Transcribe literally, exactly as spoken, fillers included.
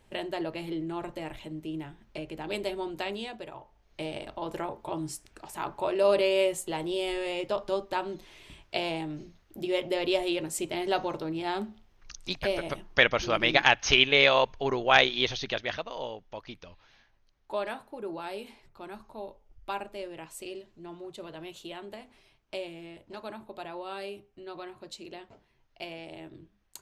frente a lo que es el norte de Argentina, eh, que también tenés montaña, pero eh, otro, con, o sea, colores, la nieve, todo, todo tan... Eh, deberías ir, si tenés la oportunidad. Y, eh, pero, pero por Sudamérica, ¿a Chile o Uruguay y eso sí que has viajado o poquito? Conozco Uruguay, conozco parte de Brasil, no mucho, pero también es gigante. Eh, no conozco Paraguay, no conozco Chile. Eh,